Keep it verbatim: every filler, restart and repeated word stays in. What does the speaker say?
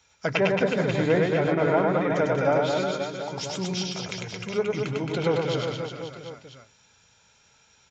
Aquesta s'exhibeix en una gran varietat de danses, costums, arquitectura i productes artesans.